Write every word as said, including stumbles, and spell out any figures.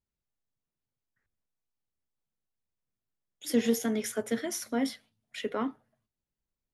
C'est juste un extraterrestre, ouais. Je sais pas.